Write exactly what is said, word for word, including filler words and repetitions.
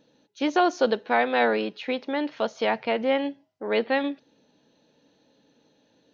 It is also the primary treatment for circadian rhythm.